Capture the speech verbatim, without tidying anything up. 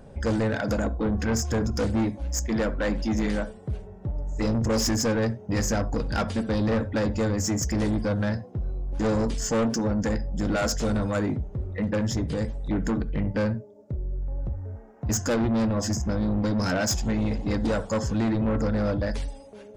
कर लेना। अगर आपको इंटरेस्ट है तो तभी इसके लिए अप्लाई कीजिएगा। सेम प्रोसेसर है, जैसे आपको आपने पहले अप्लाई किया वैसे इसके लिए भी करना है। जो फोर्थ वन है, जो लास्ट वन हमारी इंटर्नशिप है, यूट्यूब इंटर्न, इसका भी मेन ऑफिस नवी मुंबई महाराष्ट्र में ही है। ये भी आपका फुली रिमोट होने वाला है।